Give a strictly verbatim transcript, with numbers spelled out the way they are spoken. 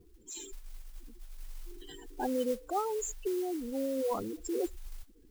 Американские гонки.